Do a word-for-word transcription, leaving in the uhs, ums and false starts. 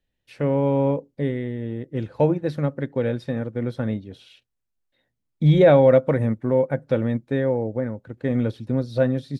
Yo, eh, El Hobbit es una precuela del Señor de los Anillos. Y ahora, por ejemplo, actualmente, o bueno, creo que en los últimos dos años